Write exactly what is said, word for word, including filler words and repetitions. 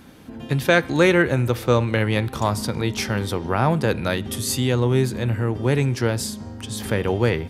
In fact, later in the film, Marianne constantly turns around at night to see Eloise in her wedding dress just fade away.